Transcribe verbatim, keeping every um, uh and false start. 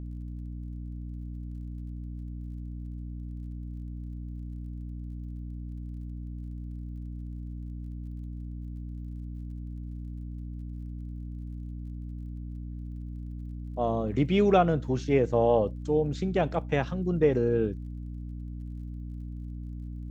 어, 리비우라는 도시에서 좀 신기한 카페 한 군데를